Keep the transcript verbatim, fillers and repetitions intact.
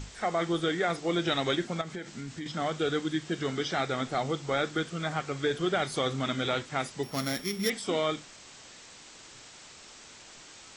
خبرگزاری از قول جناب عالی خوندم که پیشنهاد داده بودید که جنبش عدم تعهد باید بتونه حق وتو در سازمان ملل کسب بکنه. این یک سوال.